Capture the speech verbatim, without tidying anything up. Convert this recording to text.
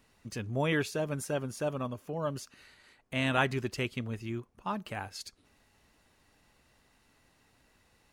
and Moyer seven seven seven on the forums, and I do the Take Him With You podcast.